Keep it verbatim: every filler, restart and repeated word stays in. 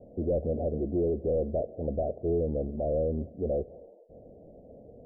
the government having to deal with going back from the back room and my own, you know,